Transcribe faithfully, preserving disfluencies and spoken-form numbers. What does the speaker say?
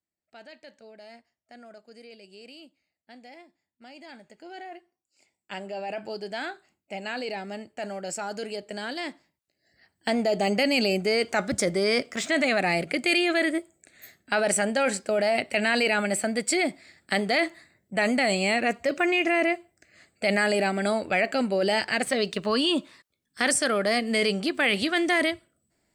பதட்டத்தோட தன்னோட குதிரையில் ஏறி அந்த மைதானத்துக்கு வராரு. அங்கே வரப்போது தான் தெனாலிராமன் தன்னோட சாதுரியத்தினால அந்த தண்டனையிலேருந்து தப்பிச்சது கிருஷ்ணதேவராயருக்கு தெரிய வருது. அவர் சந்தோஷத்தோட தெனாலிராமனை சந்தித்து அந்த தண்டனையை ரத்து பண்ணிடுறாரு. தெனாலிராமனும் வழக்கம் போல் அரசவைக்கு போய் அரசரோட நெருங்கி பழகி வந்தார்.